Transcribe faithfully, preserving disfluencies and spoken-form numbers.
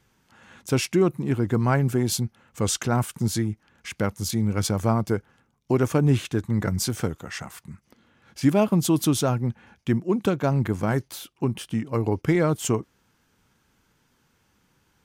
zerstörten ihre Gemeinwesen, versklavten sie, sperrten sie in Reservate oder vernichteten ganze Völkerschaften. Sie waren sozusagen dem Untergang geweiht und die Europäer zur